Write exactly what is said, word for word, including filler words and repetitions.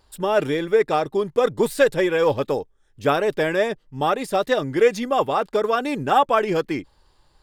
માં રેલવે કારકુન પર ગુસ્સે થઈ રહ્યો હતો, જ્યારે તેણે મારી સાથે અંગ્રેજીમાં વાત કરવાની ના પાડી હતી.